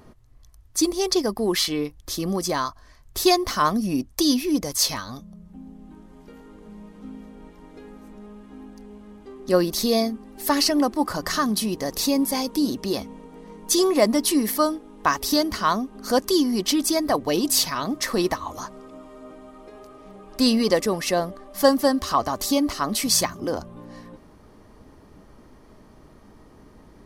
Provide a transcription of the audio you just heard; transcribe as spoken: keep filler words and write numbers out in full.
今天这个故事题目叫《天堂与地狱的墙》。有一天，发生了不可抗拒的天灾地变，惊人的飓风把天堂和地狱之间的围墙吹倒了。地狱的众生纷纷跑到天堂去享乐，